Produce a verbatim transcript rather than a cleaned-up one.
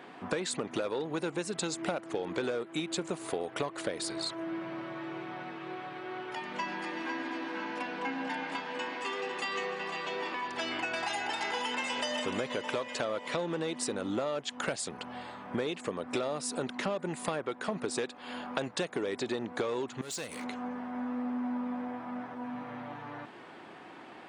basement level with a visitor's platform below each of the four clock faces. The Mecca clock tower culminates in a large crescent, made from a glass and carbon fiber composite and decorated in gold mosaic.